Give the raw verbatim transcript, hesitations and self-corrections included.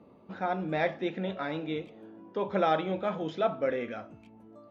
Khan match देखने आएंगे तो खिलाड़ियों का हौसला बढ़ेगा।